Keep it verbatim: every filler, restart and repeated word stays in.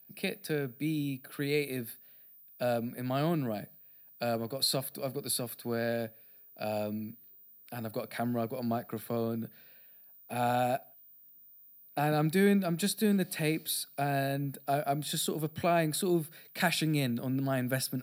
kit to be creative um, in my own right. Um, I've got soft. I've got the software, um, and I've got a camera. I've got a microphone, uh, and I'm doing. I'm just doing the tapes, and I, I'm just sort of applying, sort of cashing in on my investment